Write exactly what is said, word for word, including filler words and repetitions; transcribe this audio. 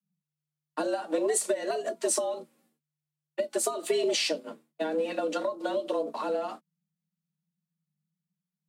هلا بالنسبه للاتصال، الاتصال فيه مش شغال، يعني لو جربنا نضرب على